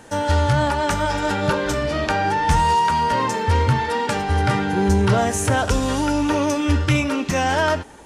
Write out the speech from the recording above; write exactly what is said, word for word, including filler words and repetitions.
Puasa